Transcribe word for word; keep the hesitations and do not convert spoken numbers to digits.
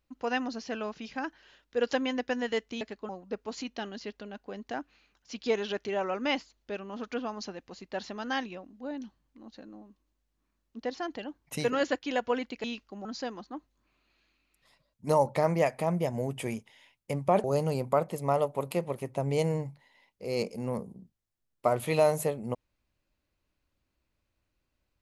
podemos hacerlo fija, pero también depende de ti, que como depositan, ¿no es cierto?, una cuenta, si quieres retirarlo al mes, pero nosotros vamos a depositar semanal. Y yo, bueno, no sé, no, interesante, ¿no? Sí, Que no es aquí la política y como conocemos, ¿no? no, cambia, cambia mucho y en parte bueno y en parte es malo. ¿Por qué? Porque también eh, no, para el freelancer no